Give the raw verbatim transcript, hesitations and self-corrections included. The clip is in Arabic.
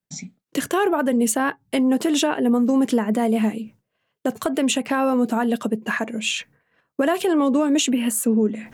تختار بعض النساء إنه تلجأ لمنظومة العدالة هاي لتقدم شكاوى متعلقة بالتحرش، ولكن الموضوع مش بهالسهولة.